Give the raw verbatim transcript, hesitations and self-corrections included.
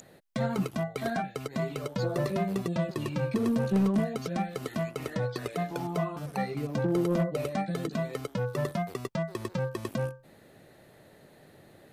没有昨天的你永久围着那个结果，没有不为的对。